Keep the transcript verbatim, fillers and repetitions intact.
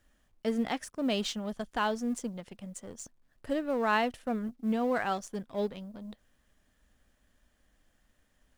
is an exclamation with a thousand significances. Could have arrived from nowhere else than Old England.